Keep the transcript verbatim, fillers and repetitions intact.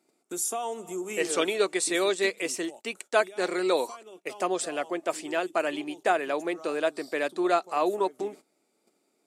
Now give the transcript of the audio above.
El sonido que se oye es el tic-tac del reloj. Estamos en la cuenta final para limitar el aumento de la temperatura a uno punto